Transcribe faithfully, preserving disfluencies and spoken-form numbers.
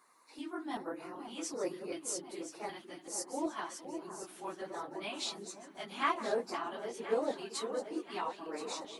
He remembered how easily he had subdued Kenneth at the schoolhouse meeting before the nominations, and had no doubt of his ability to repeat the operation.